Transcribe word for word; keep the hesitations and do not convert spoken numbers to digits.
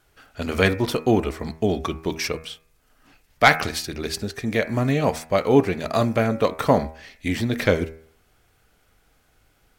and available to order from all good bookshops. Backlisted listeners can get money off by ordering at unbound dot com using the code